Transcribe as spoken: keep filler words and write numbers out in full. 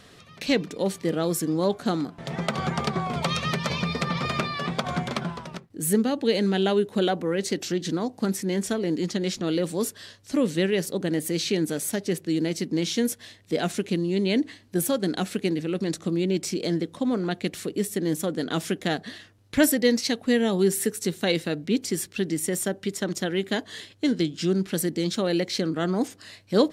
capped off the rousing welcome. Zimbabwe and Malawi collaborate at regional, continental and international levels through various organizations such as the United Nations, the African Union, the Southern African Development Community and the Common Market for Eastern and Southern Africa. President Chakwera, who is sixty-five, beat his predecessor Peter Mutharika in the June presidential election runoff, helped